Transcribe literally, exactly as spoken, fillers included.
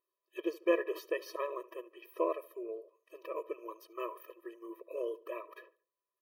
It is better to stay silent and be thought a fool than to open one's mouth and remove all doubt.